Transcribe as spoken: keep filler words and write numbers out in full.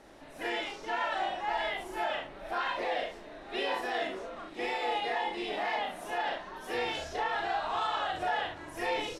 Sichere Grenze, fuck it, wir sind gegen die Hetze. Sichere Orte, sichere